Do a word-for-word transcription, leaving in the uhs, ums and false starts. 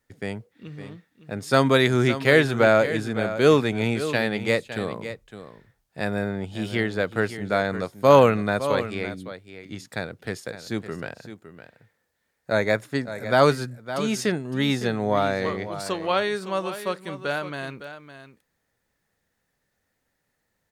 thing. Mm-hmm. And somebody who he somebody cares who about cares is in a building and he's trying to get to him. Get to him. And then he and hears then that he person hears die that on the phone, and that's why he that's why he, he's kind of pissed at Superman. Pissed at Superman. Like I think like, that, was that was a decent was reason, reason why. why. So why is so motherfucking why is Batman, Batman